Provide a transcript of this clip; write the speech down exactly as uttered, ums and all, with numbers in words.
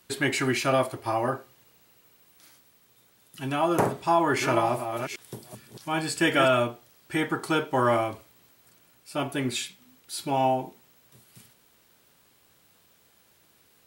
Just make sure we shut off the power. And now that the power is shut no. off, I just take a paper clip or a something sh small